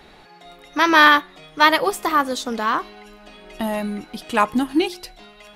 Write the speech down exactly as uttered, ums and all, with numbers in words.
Mama, war der Osterhase schon da? Ähm, ich glaube noch nicht.